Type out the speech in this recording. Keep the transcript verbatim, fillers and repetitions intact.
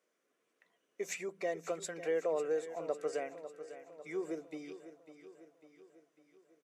If you can concentrate always on the present, you will be